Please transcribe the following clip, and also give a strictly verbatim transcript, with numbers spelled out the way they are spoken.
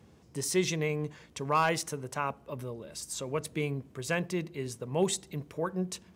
decisioning to rise to the top of the list. So what's being presented is the most important